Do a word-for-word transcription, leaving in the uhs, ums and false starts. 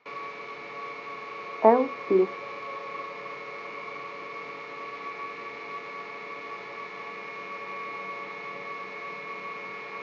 эл пи